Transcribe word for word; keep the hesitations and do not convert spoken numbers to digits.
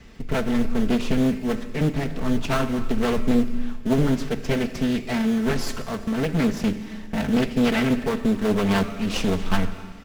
prevalent condition with impact on childhood development, women's fertility and risk of malignancy, uh, making it an important global health issue of high